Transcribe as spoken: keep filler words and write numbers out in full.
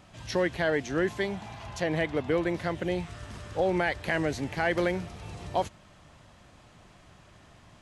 Troy Carriage Roofing, Ten Hegler Building Company, All Mac Cameras and Cabling,